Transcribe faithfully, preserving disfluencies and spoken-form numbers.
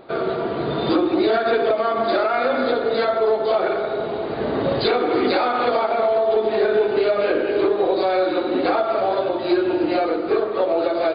जो दुनिया के तमाम जराइम से दुनिया को रोकता है। जब हिजाब के बाहर औरत होती है तो दुनिया में जुर्म होता है, जब हिजाब में औरत होती है तो दुनिया में जुर्म कम हो जाता है।